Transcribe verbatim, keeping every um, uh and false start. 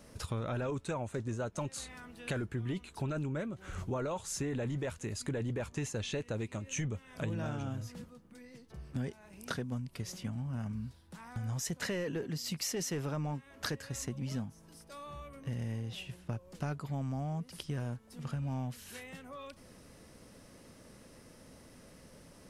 Être à la hauteur en fait des attentes qu'a le public, qu'on a nous-mêmes, ou alors c'est la liberté. Est-ce que la liberté s'achète avec un tube à l'image? Oui, très bonne question. Euh, non, c'est très, le, le succès, c'est vraiment très très séduisant. Et je vois pas grand monde qui a vraiment